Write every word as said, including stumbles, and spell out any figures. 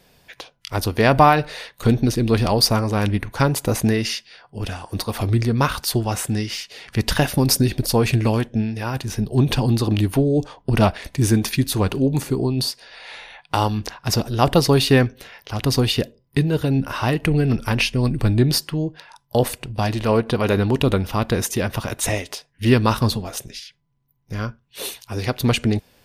Also verbal könnten es eben solche Aussagen sein wie du kannst das nicht oder unsere Familie macht sowas nicht, wir treffen uns nicht mit solchen Leuten, ja, die sind unter unserem Niveau oder die sind viel zu weit oben für uns. Ähm, also lauter solche, lauter solche inneren Haltungen und Einstellungen übernimmst du oft, weil die Leute, weil deine Mutter, dein Vater es dir einfach erzählt. Wir machen sowas nicht. Ja, also ich habe zum Beispiel den